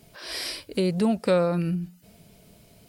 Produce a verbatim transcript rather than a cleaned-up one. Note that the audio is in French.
Et donc, euh,